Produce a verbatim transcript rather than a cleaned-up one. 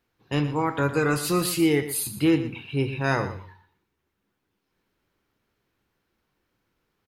And what other associates did he have?